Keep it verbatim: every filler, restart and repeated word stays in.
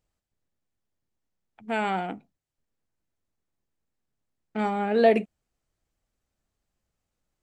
हाँ हाँ लड़की।